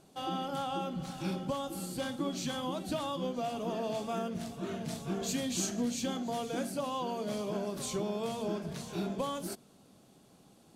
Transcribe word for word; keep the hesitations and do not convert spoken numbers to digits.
با سه گوشه اتاق برا من، شش گوشه مال زاهرات شد. با